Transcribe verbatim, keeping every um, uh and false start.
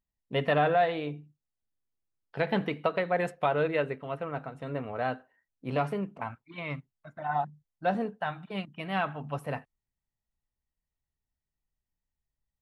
Literal hay, creo que en TikTok hay varias parodias de cómo hacer una canción de Morat y lo hacen tan bien, o sea, lo hacen tan bien que nada, vo- vos te la...